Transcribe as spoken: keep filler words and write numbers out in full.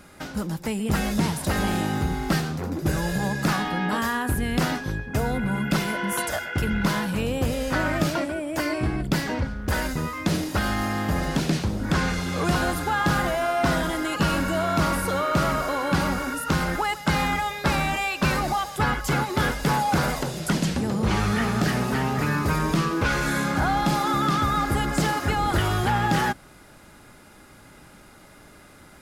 Put my fate in the master plan. No more compromising, no more getting stuck in my head. Rivers widen in the eagle's soars. Within a minute you walked right to my door. Touch of your love. Oh, touch of your love.